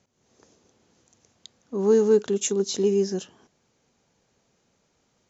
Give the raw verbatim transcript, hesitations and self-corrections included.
вы выключила телевизор